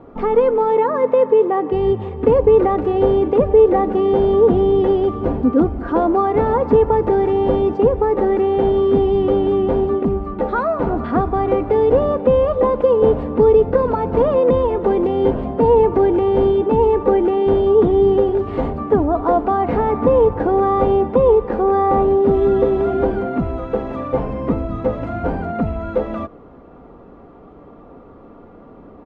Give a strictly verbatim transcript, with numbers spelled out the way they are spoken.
थारे मोरा देवी लगे देवी लगे देवी लगे दुख मोरा जीव दूरे जीव दूरे हाँ भावर डोरे दे लगे पूरी को माते ने बोले ने बोले ने बोले तो अबाढ़ा देखो आए देखो आए